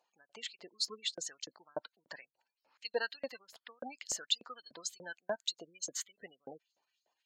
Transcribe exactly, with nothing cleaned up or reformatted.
на тешките услови што се очекуваат утре. Температурите во вторник се очекува да достигнат над четириесет степени во